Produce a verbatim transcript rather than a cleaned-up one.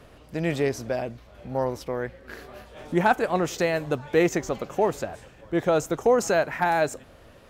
The new Jace is bad. Moral of the story. You have to understand the basics of the core set, because the core set has